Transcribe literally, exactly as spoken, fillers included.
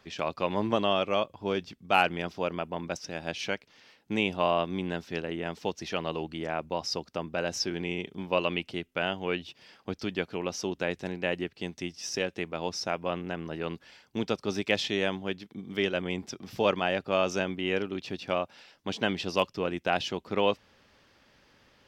is alkalmam van arra, hogy bármilyen formában beszélhessek. Néha mindenféle ilyen focis analógiába szoktam beleszőni valamiképpen, hogy, hogy tudjak róla szót ejteni, de egyébként így széltében, hosszában nem nagyon mutatkozik esélyem, hogy véleményt formáljak az en bé á-ről, úgyhogy ha most nem is az aktualitásokról,